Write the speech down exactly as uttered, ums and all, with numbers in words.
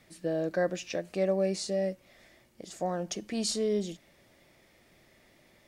The garbage truck getaway set is four hundred two pieces.